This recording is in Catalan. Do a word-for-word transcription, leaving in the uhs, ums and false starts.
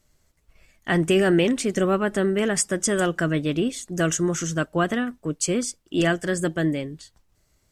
Antigament s'hi trobava també l'estatge del cavallerís, dels mossos de quadra, cotxers i altres dependents.